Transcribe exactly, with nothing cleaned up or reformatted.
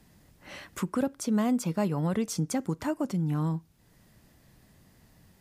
부끄럽지만 제가 영어를 진짜 못하거든요.